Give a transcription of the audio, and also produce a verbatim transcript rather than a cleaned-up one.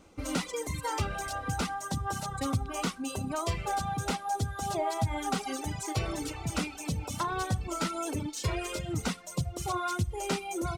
Don't make me over, yeah, do it to me. I wouldn't change one thing